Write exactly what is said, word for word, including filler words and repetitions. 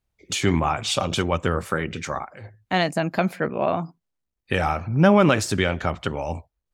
too much onto what they're afraid to try. And it's uncomfortable. Yeah. No one likes to be uncomfortable.